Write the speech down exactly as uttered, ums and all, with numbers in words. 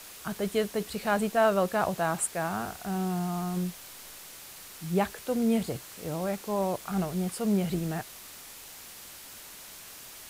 A teď, je, teď přichází ta velká otázka, uh, jak to měřit. Jo? Jako, ano, něco měříme.